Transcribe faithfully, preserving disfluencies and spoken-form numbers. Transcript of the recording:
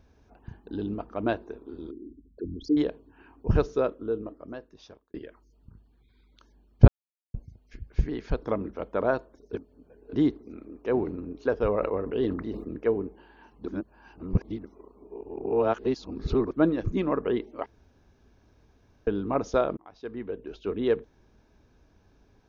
للمقامات التونسية وخاصة للمقامات الشرقية. في فترة من الفترات بديت نكون من ثلاثة وأربعين بديت نكون جديد وقيس ونصور ثمانية اثنين وأربعين في المرسى مع الشبيبة الدستورية